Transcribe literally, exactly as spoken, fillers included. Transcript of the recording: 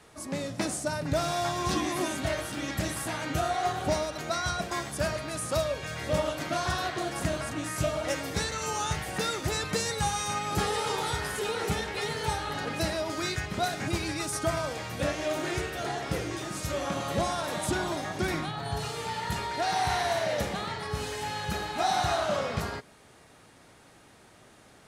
This I know. Jesus lets me this I know. For the Bible tells me so. For the Bible tells me so. And little ones to him belong. Little ones to him belong. They are weak, but he is strong. They are weak, but he is strong. One, two, three. Hey! Ho!